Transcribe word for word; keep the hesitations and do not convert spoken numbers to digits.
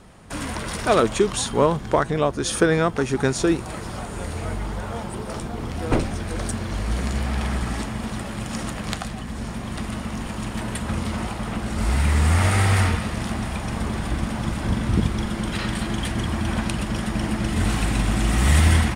Hello tubes, well, parking lot is filling up as you can see.